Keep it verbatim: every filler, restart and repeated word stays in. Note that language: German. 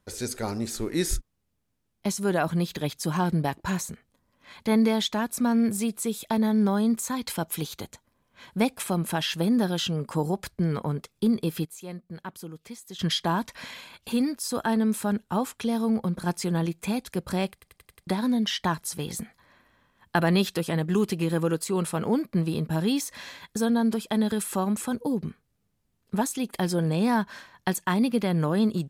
dass das gar nicht so ist. Es würde auch nicht recht zu Hardenberg passen. Denn der Staatsmann sieht sich einer neuen Zeit verpflichtet. Weg vom verschwenderischen, korrupten und ineffizienten absolutistischen Staat hin zu einem von Aufklärung und Rationalität geprägten modernen Staatswesen. Aber nicht durch eine blutige Revolution von unten wie in Paris, sondern durch eine Reform von oben. Was liegt also näher, als einige der neuen Ideen